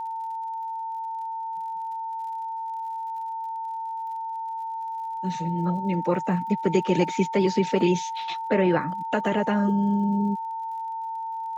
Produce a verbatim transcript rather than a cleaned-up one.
Ay, no me importa. Después de que él exista, yo soy feliz. Pero ahí va. Tataratán.